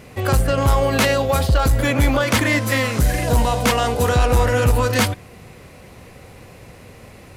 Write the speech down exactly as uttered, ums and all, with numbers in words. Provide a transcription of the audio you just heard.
Casă la un leu, așa că nu-i mai crede. Îmi bag la în gura lor, îl văd